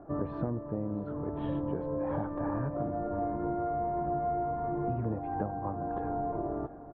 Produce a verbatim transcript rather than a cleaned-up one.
There's some things which just have to happen, even if you don't want them to.